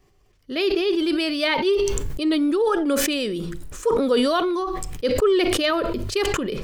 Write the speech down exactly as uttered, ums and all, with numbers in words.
leydeji Liberia ɗi ina njoɗi no feewi fuɗgo yongo e kulle kewɗe certuɗe